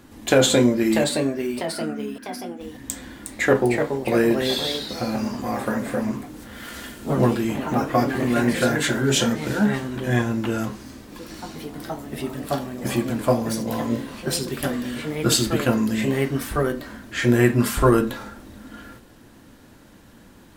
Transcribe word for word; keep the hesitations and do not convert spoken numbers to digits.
Testing the testing the testing the testing the triple, triple blades, blades um, offering from one of the more popular manufacturers out there, and uh, if you've been following along, if you've been following along, this has become the this has become the Schadenfreude Schadenfreude